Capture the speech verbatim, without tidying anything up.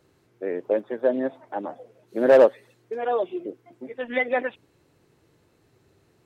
Eh, cuarenta y seis años, a más. Primera dosis. Primera dosis. Sí. Gracias.